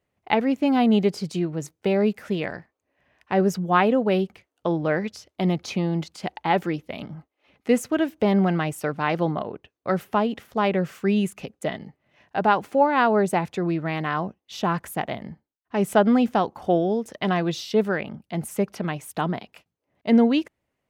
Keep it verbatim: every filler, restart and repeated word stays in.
Everything I needed to do was very clear. I was wide awake, alert, and attuned to everything. This would have been when my survival mode, or fight, flight, or freeze kicked in. About four hours after we ran out, shock set in. I suddenly felt cold, and I was shivering and sick to my stomach. In the week